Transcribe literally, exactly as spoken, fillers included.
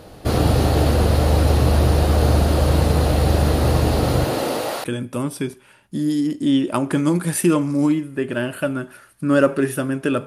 Aquel entonces. Y, y aunque nunca he sido muy de granja, no, no era precisamente la